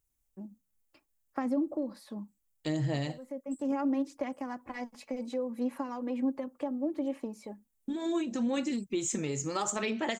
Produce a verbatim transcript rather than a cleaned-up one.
fazer um curso. Aí Aham. você tem que realmente ter aquela prática de ouvir e falar ao mesmo tempo, que é muito difícil. Muito, muito difícil mesmo. Nossa, nem parece